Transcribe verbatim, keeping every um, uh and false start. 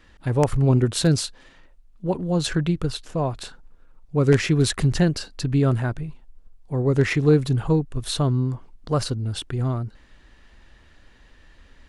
I've often wondered since, what was her deepest thought, whether she was content to be unhappy, or whether she lived in hope of some blessedness beyond.